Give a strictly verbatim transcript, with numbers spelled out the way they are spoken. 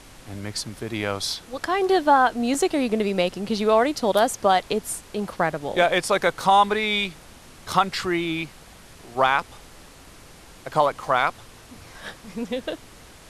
and make some videos. What kind of uh, music are you going to be making? Because you already told us, but it's incredible. Yeah, it's like a comedy, country, rap. I call it crap.